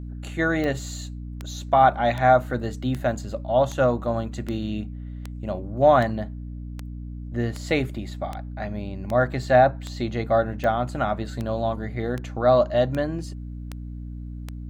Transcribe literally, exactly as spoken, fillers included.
curious spot I have for this defense is also going to be, you know, one, the safety spot. I mean, Marcus Epps, C J Gardner-Johnson, obviously no longer here. Terrell Edmunds